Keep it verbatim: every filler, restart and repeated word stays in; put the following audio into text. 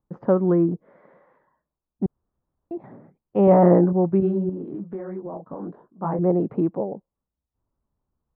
totally and will be very welcomed by many people.